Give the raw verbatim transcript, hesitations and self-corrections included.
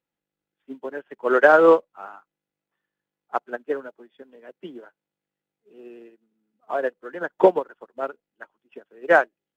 sin ponerse colorado, a, a plantear una posición negativa. Eh, ahora, el problema es cómo reformar la justicia federal.